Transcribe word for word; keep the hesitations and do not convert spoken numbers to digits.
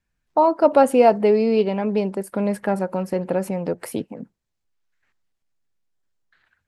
o capacidad de vivir en ambientes con escasa concentración de oxígeno.